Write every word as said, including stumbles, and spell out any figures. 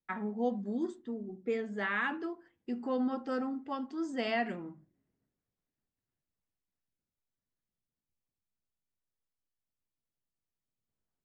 Carro robusto, pesado e com motor um ponto zero.